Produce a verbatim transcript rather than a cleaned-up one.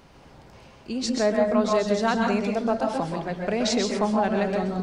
e inscreve o projeto já dentro da plataforma. Ele vai preencher o formulário eletrônico